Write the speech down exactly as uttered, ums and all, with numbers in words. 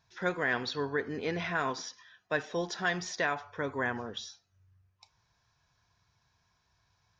Programs were written in-house by full-time staff programmers.